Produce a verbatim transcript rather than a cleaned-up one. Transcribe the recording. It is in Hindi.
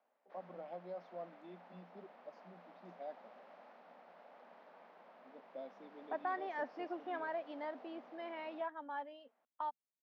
अब रह गया सवाल ये कि फिर असली खुशी है कहाँ? अगर पैसे में नहीं पता है, नहीं असली सक्सेस में खुशी नहीं है। हमारे इनर पीस में है या हमारी